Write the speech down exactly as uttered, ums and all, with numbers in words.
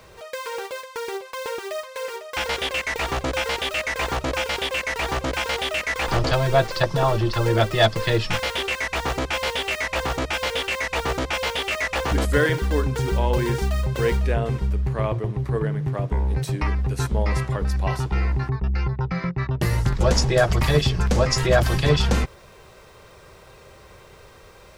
Don't tell me about the technology, tell me about the application. It's very important to always break down the problem, programming problem, into the smallest parts possible. What's the application? What's the application?